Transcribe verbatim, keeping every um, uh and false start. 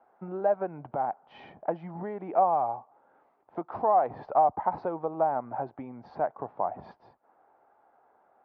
unleavened batch, as you really are. For Christ, our Passover lamb, has been sacrificed.